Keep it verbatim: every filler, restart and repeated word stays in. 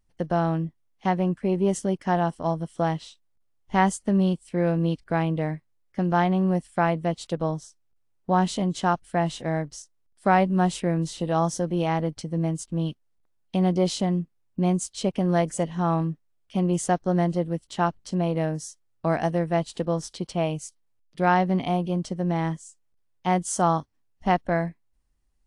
the bone, having previously cut off all the flesh. Pass the meat through a meat grinder, combining with fried vegetables. Wash and chop fresh herbs. Fried mushrooms should also be added to the minced meat. In addition, minced chicken legs at home can be supplemented with chopped tomatoes or other vegetables to taste. Drive an egg into the mass. Add salt, pepper,